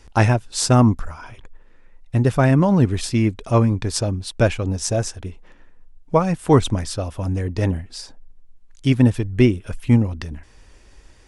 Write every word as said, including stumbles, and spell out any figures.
I have some pride, and if I am only received owing to some special necessity, why force myself on their dinners, even if it be a funeral dinner?